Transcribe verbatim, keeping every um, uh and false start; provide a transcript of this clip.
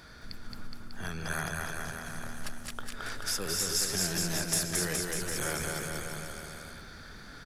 And uh, so this is kind of that spirit. Uh,